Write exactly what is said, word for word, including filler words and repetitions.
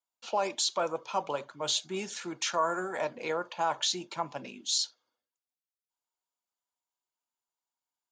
Flights by the public must be through charter and air taxi companies.